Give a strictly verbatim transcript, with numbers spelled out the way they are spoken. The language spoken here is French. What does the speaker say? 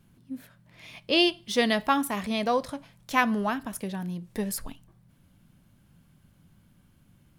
Et je ne pense à rien d'autre qu'à moi parce que j'en ai besoin.